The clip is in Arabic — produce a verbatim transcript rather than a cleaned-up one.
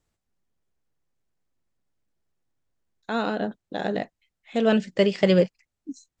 اه لا لا لا، حلوة انا في التاريخ، خلي بالك.